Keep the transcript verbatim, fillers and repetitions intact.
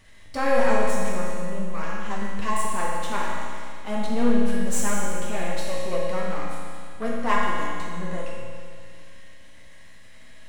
Daria Alexandrovna, meanwhile, having pacified the child, and knowing from the sound of the carriage that he had gone off, went back again to her bedroom.